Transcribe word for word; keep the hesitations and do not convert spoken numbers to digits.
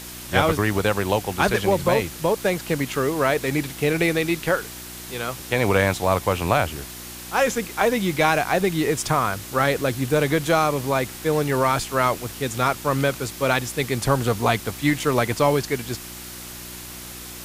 You have to agree with every local decision I think, well, he's both, made. Both things can be true, right? They needed Kennedy and they need Curtin, you know? Kenny would have answered a lot of questions last year. I just think I think you got it. I think it's time, right? Like, you've done a good job of, like, filling your roster out with kids not from Memphis, but I just think in terms of, like, the future, like, it's always good to just